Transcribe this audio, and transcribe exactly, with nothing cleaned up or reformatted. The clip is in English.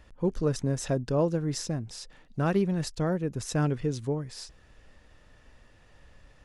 Hopelessness had dulled every sense, not even a start at the sound of his voice.